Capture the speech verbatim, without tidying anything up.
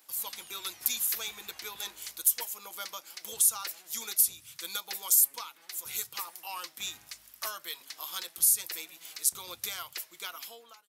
fucking building, D-Flame in the building, the twelfth of November, Bullseye Unity, the number one spot for hip-hop, R and B, urban, one hundred percent, baby. It's going down. We got a whole lot of